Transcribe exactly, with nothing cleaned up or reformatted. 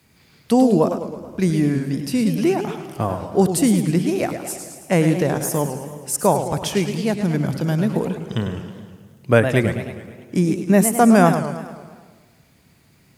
då blir ju vi tydliga. Ja. Och tydlighet är ju det som skapar trygghet när vi möter människor. Mm. Verkligen. I nästa möte